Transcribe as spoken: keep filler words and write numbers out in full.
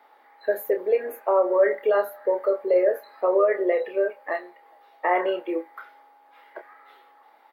Her siblings are world-class poker players Howard Lederer and Annie Duke.